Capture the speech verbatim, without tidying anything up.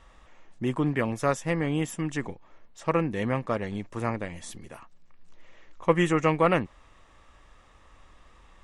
미군 병사 세 명이 숨지고 서른네 명가량이 부상당했습니다. 커비 조정관은